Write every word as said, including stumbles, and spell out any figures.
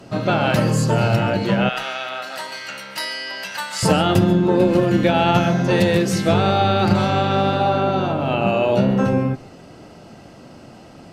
baik saja. Sampun gratis